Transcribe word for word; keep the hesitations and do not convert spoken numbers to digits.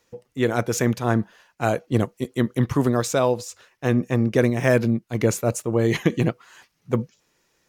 you know, at the same time, uh, you know, I- improving ourselves and, and getting ahead. And I guess that's the way, you know, the